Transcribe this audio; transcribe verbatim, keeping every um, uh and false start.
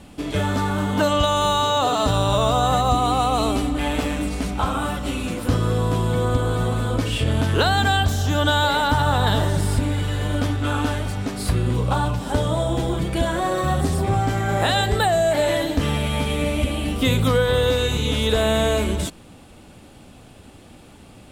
The Lord, our devotion. Let us unite to uphold God's word and make it great and